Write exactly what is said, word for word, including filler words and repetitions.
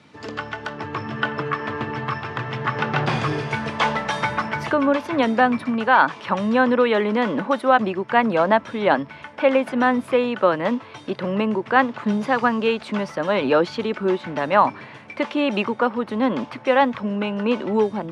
스콧 모리슨 연방 총리가 경년으로 열리는 호주와 미국 간 연합훈련 텔리즈만 세이버는 이 동맹국 간 군사관계의 중요성을 여실히 보여준다며 특히 미국과 호주는 특별한 동맹 및 우호 관계